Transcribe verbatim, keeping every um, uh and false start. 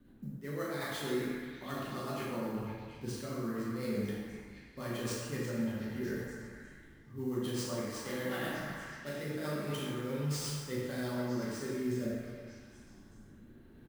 There were actually archaeological discoveries made by just kids on the computer who were just like staring at it. Like they found ancient ruins, they found like cities that